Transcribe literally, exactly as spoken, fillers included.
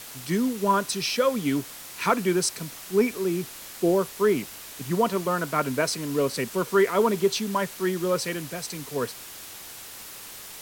do want to show you how to do this completely for free. If you want to learn about investing in real estate for free, I want to get you my free real estate investing course.